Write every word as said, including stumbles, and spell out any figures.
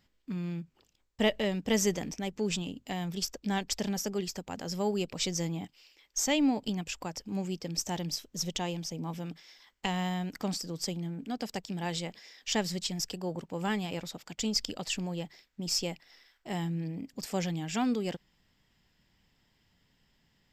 pre, prezydent najpóźniej w list, na czternastego listopada zwołuje posiedzenie Sejmu i na przykład mówi tym starym zwyczajem sejmowym e, konstytucyjnym, no to w takim razie szef zwycięskiego ugrupowania Jarosław Kaczyński otrzymuje misję e, utworzenia rządu.